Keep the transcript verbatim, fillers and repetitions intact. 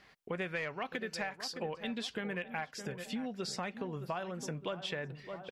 Whether they are rocket attacks or indiscriminate acts that fuel the cycle of violence and bloodshed